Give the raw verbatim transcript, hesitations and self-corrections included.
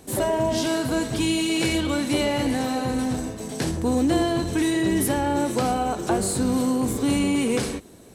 Je veux qu'il revienne pour ne plus avoir à souffrir.